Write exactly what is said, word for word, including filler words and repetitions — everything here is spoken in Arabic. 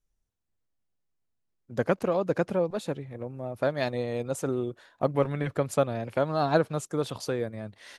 دكاترة، اه دكاترة بشري اللي هم فاهم يعني الناس الأكبر مني بكام سنة يعني فاهم، أنا عارف ناس كده شخصيا يعني.